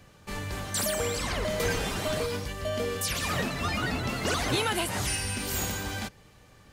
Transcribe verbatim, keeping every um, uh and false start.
今です。